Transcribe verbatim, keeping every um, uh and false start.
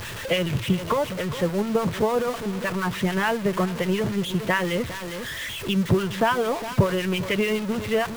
El FICOT, el segundo Foro Internacional de Contenidos Digitales, impulsado por el Ministerio de Industria